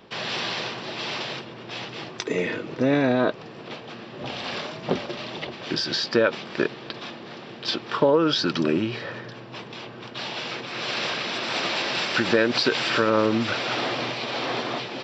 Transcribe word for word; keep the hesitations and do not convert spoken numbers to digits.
And that is a step that supposedly prevents it from